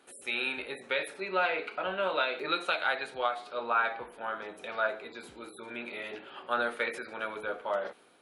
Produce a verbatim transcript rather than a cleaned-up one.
scene is basically like, I don't know, like it looks like I just watched a live performance and like it just was zooming in on their faces when it was their part.